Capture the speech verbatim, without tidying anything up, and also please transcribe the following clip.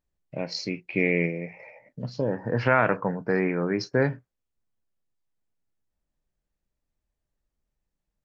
Así que, no sé, es raro como te digo, ¿viste?